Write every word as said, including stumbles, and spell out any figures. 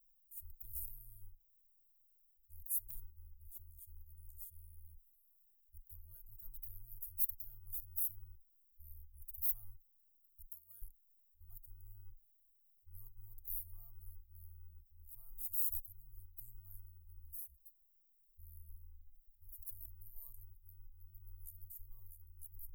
שאותי הכי מעצבן בהקשר הזה של ההגנה זה שאתה רואה את מכבי תל אביב וכשאתה מסתכל על מה שהם עושים בהתקפה אתה רואה רמת אימון מאוד מאוד גבוהה מה, מהמובן ששחקנים יודעים מה הם אמורים לעשות איך שצריך הם לראות למי מהמאזינים שלו אז אני מזמין לך